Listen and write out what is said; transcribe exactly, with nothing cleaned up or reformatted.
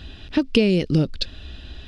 How gay it looked!